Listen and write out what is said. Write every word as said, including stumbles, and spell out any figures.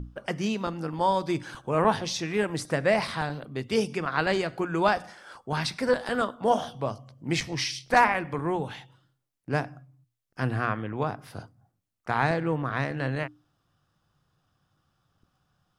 قديمة من الماضي والروح الشريرة مستباحة بتهجم عليا كل وقت، وعشان كده أنا محبط مش مشتعل بالروح. لا، أنا هعمل وقفة. تعالوا معانا نعمل